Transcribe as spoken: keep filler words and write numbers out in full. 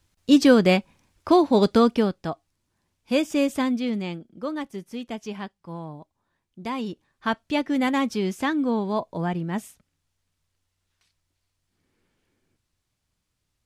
以上で広報東京都へいせいさんじゅうねんごがつついたち発行だいはっぴゃくななじゅうさんごうを終わります。